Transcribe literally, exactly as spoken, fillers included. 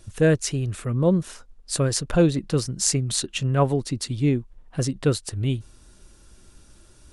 thirteen for a month, so I suppose it doesn't seem such a novelty to you as it does to me.